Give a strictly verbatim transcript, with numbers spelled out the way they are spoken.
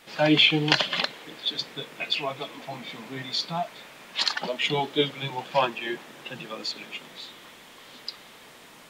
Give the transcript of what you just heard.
It's just that that's where I got them from if you're really stuck. And I'm sure Googling will find you plenty of other solutions.